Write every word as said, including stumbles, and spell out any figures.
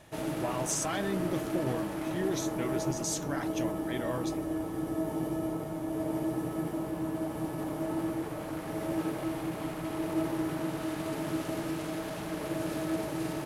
While signing the form, Pierce notices a scratch on Radar's arm.